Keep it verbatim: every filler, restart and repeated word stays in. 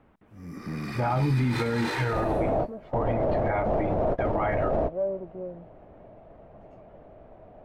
That would be very early for him to have been the writer.